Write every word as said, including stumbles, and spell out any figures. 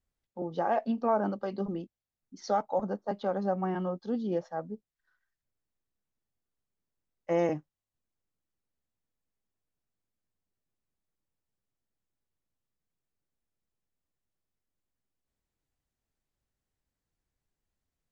ou já implorando para ir dormir, e só acorda às sete horas da manhã no outro dia, sabe? É,